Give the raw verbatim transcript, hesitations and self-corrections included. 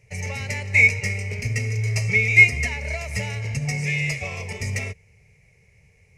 Para ti, mi linda rosa, sigo buscando.